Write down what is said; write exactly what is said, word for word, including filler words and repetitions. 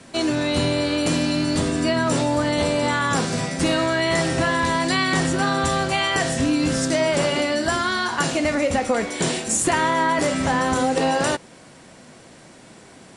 I can never hit that chord. Side and powder.